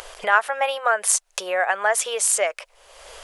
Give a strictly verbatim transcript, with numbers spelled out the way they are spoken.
Not for many months, dear, unless he is sick.